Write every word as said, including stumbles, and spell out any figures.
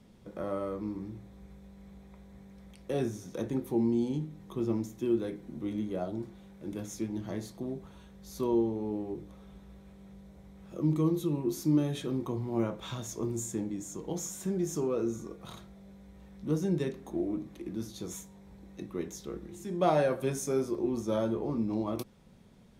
Um, as I think for me, because I'm still like really young and they're still in high school, so I'm going to smash on Gomora, pass on Sembiso. Also, Sembiso was, it wasn't that good. It was just a great story. Sibaya versus Uzalo. Oh no, I don't